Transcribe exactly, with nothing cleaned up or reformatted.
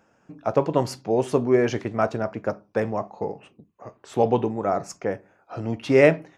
A to potom spôsobuje, že keď máte napríklad tému ako slobodomurárske hnutie,